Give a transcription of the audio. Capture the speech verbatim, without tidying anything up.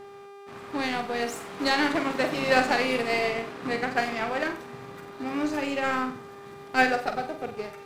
Bueno, pues ya nos hemos decidido a salir de, de casa de mi abuela. Vamos a ir a, a ver los zapatos porque